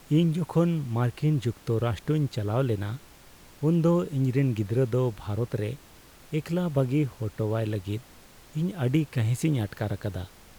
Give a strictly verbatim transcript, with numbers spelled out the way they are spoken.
ᱤᱧ ᱡᱚᱠᱷᱚᱱ ᱢᱟᱨᱠᱤᱱ ᱡᱩᱠᱛᱚᱨᱟᱥᱴᱨᱚᱧ ᱪᱟᱞᱟᱣ ᱞᱮᱱᱟ ᱩᱱᱫᱚ ᱤᱧᱨᱮᱱ ᱜᱤᱫᱽᱨᱟᱹ ᱫᱚ ᱵᱷᱟᱨᱚᱛ ᱨᱮ ᱮᱠᱞᱟ ᱵᱟᱹᱜᱤ ᱦᱚᱴᱚᱣᱟᱭ ᱞᱟᱹᱜᱤᱫ ᱤᱧ ᱟᱹᱰᱤ ᱠᱟᱹᱦᱤᱥᱤᱧ ᱟᱴᱠᱟᱨ ᱟᱠᱟᱫᱟ ᱾